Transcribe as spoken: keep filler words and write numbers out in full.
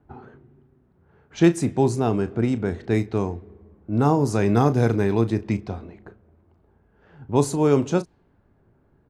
Všetci poznáme príbeh tejto naozaj nádhernej lode Titanic. Vo svojom čase